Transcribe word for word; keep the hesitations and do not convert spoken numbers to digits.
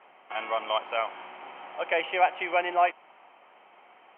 And run lights out. Okay, she'll actually running lights.